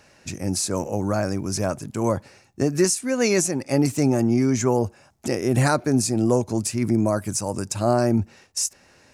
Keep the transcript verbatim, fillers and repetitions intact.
And so O'Reilly was out the door. This really isn't anything unusual. It happens in local T V markets all the time.